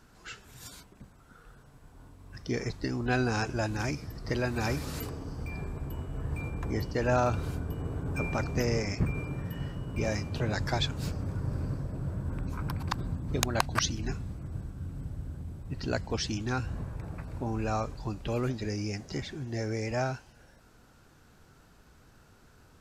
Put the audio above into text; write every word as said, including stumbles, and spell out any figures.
Aquí este una la, la nave, esta es la nave y esta es la, la parte de adentro de la casa. Tenemos la cocina. Esta es la cocina con, la, con todos los ingredientes, nevera,